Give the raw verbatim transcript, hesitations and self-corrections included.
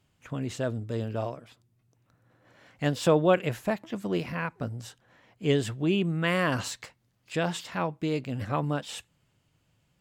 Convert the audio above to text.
twenty-seven billion dollars. And so what effectively happens is we mask just how big and how much